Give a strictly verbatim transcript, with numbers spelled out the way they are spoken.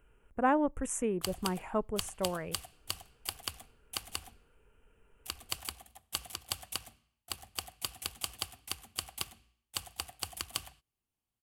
But I will proceed with my hopeless story.